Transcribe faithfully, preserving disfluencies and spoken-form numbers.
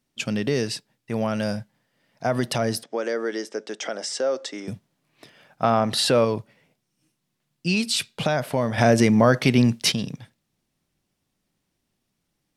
which one it is. They want to advertise whatever it is that they're trying to sell to you. Um, so each platform has a marketing team.